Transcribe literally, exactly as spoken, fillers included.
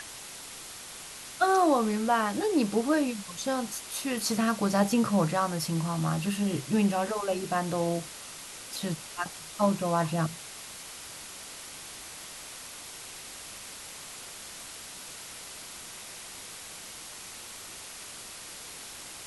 嗯，我明白。那你不会有像去其他国家进口这样的情况吗？就是因为你知道肉类一般都是澳洲啊这样。